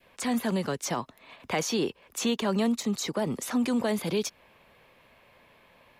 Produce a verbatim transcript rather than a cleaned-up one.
찬성을 거쳐 다시 지경연 춘추관 성균관사를